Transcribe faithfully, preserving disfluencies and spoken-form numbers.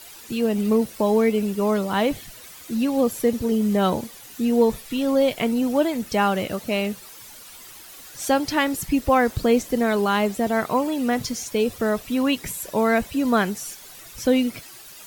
you and move forward in your life, you will simply know. You will feel it and you wouldn't doubt it, okay? Sometimes people are placed in our lives that are only meant to stay for a few weeks or a few months. So you